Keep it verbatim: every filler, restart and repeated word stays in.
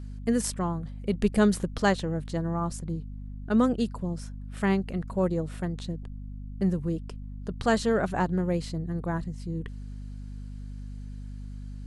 In the strong, it becomes the pleasure of generosity. Among equals, frank and cordial friendship. In the weak, the pleasure of admiration and gratitude.